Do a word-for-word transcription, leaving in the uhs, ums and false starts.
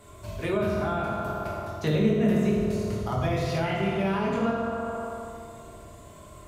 Reverse. हाँ चलेंगे इतना ऋषि। अबे शादी में आए तो